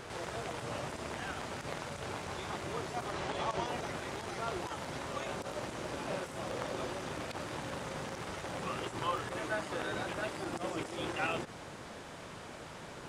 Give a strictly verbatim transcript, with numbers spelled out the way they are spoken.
This motor, that's only eighteen thousand.